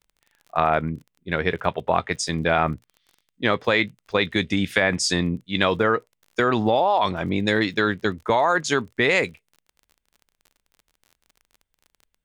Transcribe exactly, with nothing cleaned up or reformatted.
Um, you know, hit a couple buckets and, um, you know, played played good defense. And, you know, they're they're long. I mean, their their their guards are big.